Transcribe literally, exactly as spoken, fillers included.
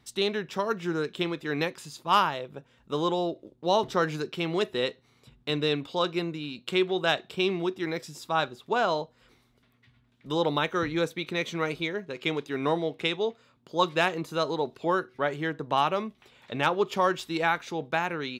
standard charger that came with your Nexus five, the little wall charger that came with it, and then plug in the cable that came with your Nexus five as well, the little micro U S B connection right here that came with your normal cable, plug that into that little port right here at the bottom, and that will charge the actual battery